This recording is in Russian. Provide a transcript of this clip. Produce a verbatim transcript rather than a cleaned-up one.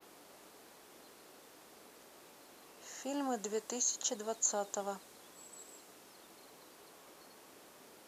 фильмы две тысячи двадцатого